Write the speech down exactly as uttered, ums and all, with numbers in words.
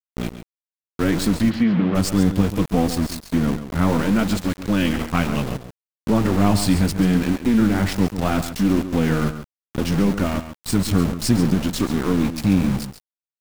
right? So D C's been wrestling and playing football since, you know, however, and not just like playing at a high level. Ronda Rousey has been an international class judo player, a judoka, since her single digits, certainly early teens.